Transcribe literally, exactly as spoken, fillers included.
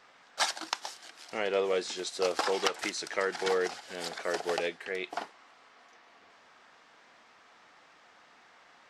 Alright, otherwise it's just a fold up piece of cardboard and a cardboard egg crate.